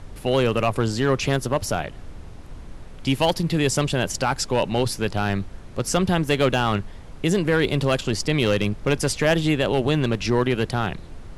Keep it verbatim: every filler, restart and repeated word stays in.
portfolio that offers zero chance of upside. Defaulting to the assumption that stocks go up most of the time, but sometimes they go down, isn't very intellectually stimulating, but it's a strategy that will win the majority of the time.